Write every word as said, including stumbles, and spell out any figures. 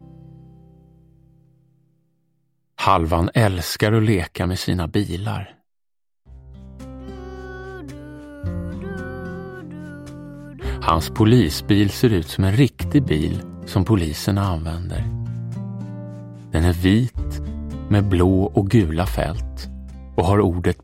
Halvan älskar att leka med sina bilar. Hans polisbil ser ut som en riktig bil som polisen använder. Den är vit med blå och gula fält och har ordet